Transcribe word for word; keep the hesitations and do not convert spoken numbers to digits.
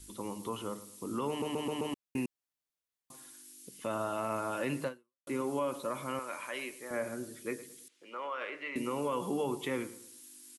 وتمنتاشر كلهم. فانت دلوقتي هو بصراحه انا حقيقي فيها هانز فليك ان هو قدر ان هو هو وتشافي